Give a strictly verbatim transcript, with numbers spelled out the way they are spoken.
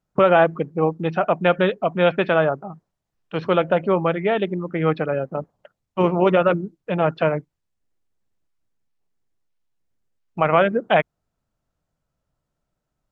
पूरा गायब करते, वो अपने सा- अपने अपने अपने रास्ते चला जाता। तो उसको लगता है कि वो मर गया है, लेकिन वो कहीं और चला जाता। तो वो ज्यादा है ना अच्छा लग, मरवा देते।